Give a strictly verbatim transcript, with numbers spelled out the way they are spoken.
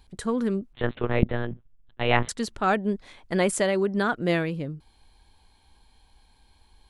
I told him just what I'd done. I asked his pardon, and I said I would not marry him.